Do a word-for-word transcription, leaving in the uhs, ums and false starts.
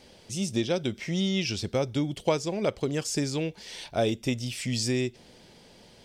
existe déjà depuis, je ne sais pas, deux ou trois ans. La première saison a été diffusée